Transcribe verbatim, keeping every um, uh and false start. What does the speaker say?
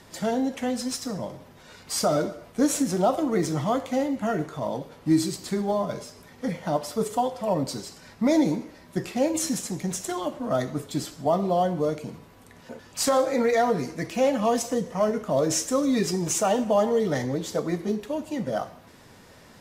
turn the transistor on. So this is another reason HiCAM protocol uses two wires. It helps with fault tolerances, meaning the C A N system can still operate with just one line working. So in reality, the C A N high-speed protocol is still using the same binary language that we've been talking about.